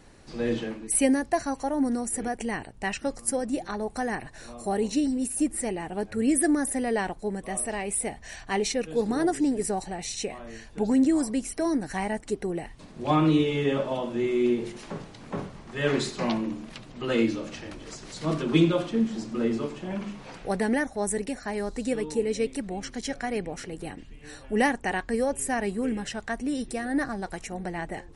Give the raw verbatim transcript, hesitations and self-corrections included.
Senatda xalqaro munosabatlar, tashqi iqtisodiy aloqalar, xorijiy investitsiyalar va turizm masalalari qo'mitasi raisi Alisher Kurmanovning izohlashicha, bugungi O'zbekiston g'ayratga to'la. One year of the very strong blaze of changes. It's not the wind of change, it's blaze of change. Odamlar hozirgi hayotiga va kelajakka boshqacha qaray boshlagan. Ular taraqqiyot sari yo'l mashaqqatli ekanini allaqachon biladi.